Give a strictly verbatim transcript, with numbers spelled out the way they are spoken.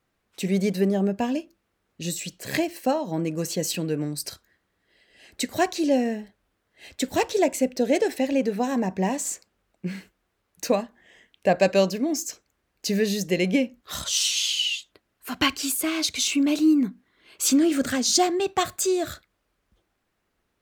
Tu lui dis de venir me parler ? Je suis très fort en négociation de monstres. Tu crois qu'il... Euh... Tu crois qu'il accepterait de faire les devoirs à ma place ? Toi, t'as pas peur du monstre ? Tu veux juste déléguer ? Oh, chut ! Faut pas qu'il sache que je suis maline. Sinon, il voudra jamais partir.